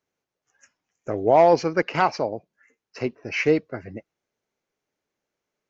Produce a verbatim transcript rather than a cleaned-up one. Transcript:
The walls of the castle take the shape of an